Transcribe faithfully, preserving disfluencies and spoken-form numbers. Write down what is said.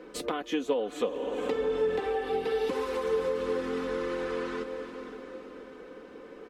Dispatches also.